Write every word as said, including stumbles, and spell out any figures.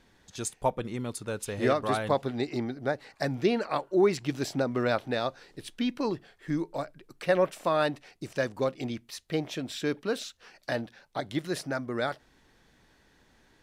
Just pop an email to that, say, hey, yeah, Brian. Just pop an email. And then I always give this number out now. It's people who are, cannot find if they've got any pension surplus, and I give this number out.